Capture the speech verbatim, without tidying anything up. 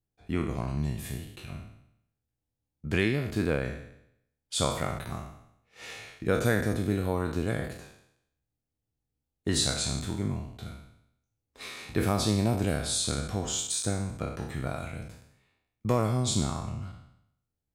gjorde honom nyfiken. Brev till dig, sa Frankman. Jag tänkte att du ville ha det direkt. Isaksen tog emot det. Det fanns ingen adress eller poststämpel på kuvertet. Bara hans namn.